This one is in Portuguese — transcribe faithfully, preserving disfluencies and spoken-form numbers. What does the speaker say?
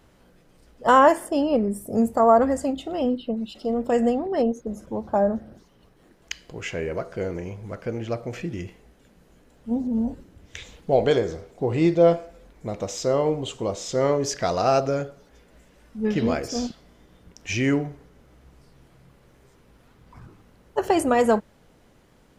Ah, sim, eles instalaram recentemente. Acho que não faz nem um mês que eles colocaram. Poxa, aí é bacana, hein? Bacana de ir lá conferir. Uhum. Bom, beleza. Corrida, natação, musculação, escalada. Que Jiu-jitsu. mais? Gil. Você fez mais algum?